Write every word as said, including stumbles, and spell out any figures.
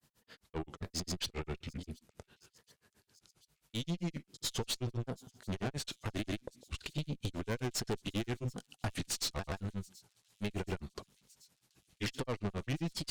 И, собственно, князь Андрей Русский является первым официальным мигрантом. И что важно отметить,